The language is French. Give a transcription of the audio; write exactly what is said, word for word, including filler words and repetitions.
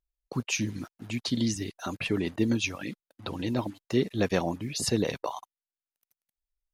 Coutume d'utiliser un piolet démesuré, dont l'énormité l'avait rendu célèbre.